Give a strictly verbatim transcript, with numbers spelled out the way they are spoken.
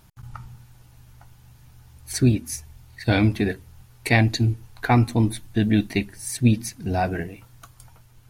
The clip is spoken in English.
Suites is home to the Canton's Bibliotheque Suites library.